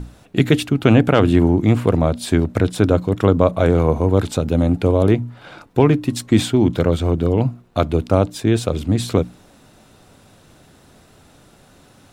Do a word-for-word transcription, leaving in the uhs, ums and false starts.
I keď túto nepravdivú informáciu predseda Kotleba a jeho hovorca dementovali, politický súd rozhodol a dotácie sa v zmysle